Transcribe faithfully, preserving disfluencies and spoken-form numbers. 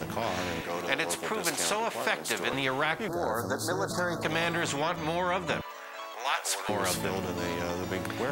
And it's proven so effective in the Iraq War that military commanders want more of them. Lots more of them.